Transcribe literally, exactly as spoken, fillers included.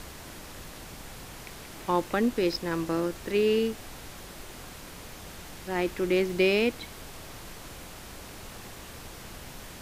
Open page number three. Write today's date.